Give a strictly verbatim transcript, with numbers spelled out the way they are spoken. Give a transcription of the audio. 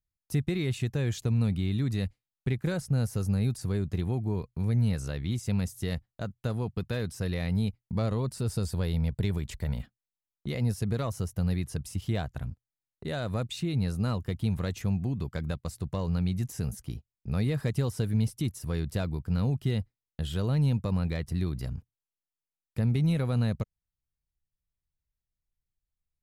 Теперь я считаю, что многие люди прекрасно осознают свою тревогу вне зависимости от того, пытаются ли они бороться со своими привычками. Я не собирался становиться психиатром. Я вообще не знал, каким врачом буду, когда поступал на медицинский. Но я хотел совместить свою тягу к науке с желанием помогать людям. Комбинированная